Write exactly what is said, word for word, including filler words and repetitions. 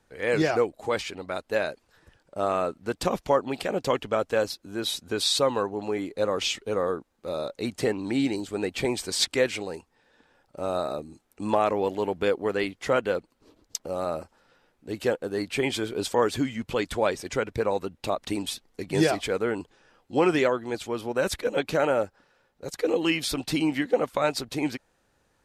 There's yeah. no question about that. Uh, the tough part, and we kind of talked about that this this summer when we at our at our uh, A ten meetings when they changed the scheduling um, model a little bit, where they tried to uh, they they changed it as far as who you play twice. They tried to pit all the top teams against yeah. each other, and one of the arguments was, well, that's going to kind of that's going to leave some teams. You're going to find some teams that